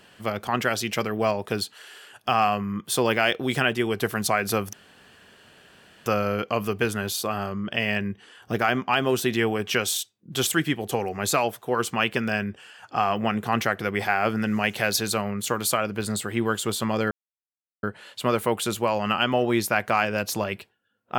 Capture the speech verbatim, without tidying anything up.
uh, contrast each other well, because um, so like I we kind of deal with different sides of the of the business, um, and like I'm I mostly deal with just just three people total. Myself, of course, Mike, and then uh, one contractor that we have, and then Mike has his own sort of side of the business where he works with some other some other folks as well. And I'm always that guy that's like,